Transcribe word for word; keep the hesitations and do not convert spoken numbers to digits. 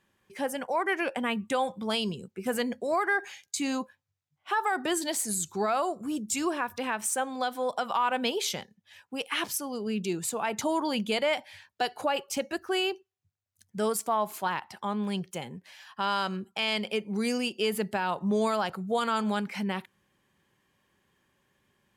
Because in order to, and I don't blame you, because in order to have our businesses grow, we do have to have some level of automation. We absolutely do. So I totally get it. But quite typically, those fall flat on LinkedIn. Um, and it really is about more like one-on-one connect.